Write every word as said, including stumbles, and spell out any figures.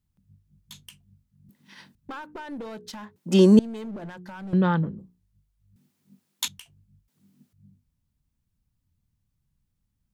Kpakpando ọcha dị n'ime mgbanaka anụnụ anụnụ.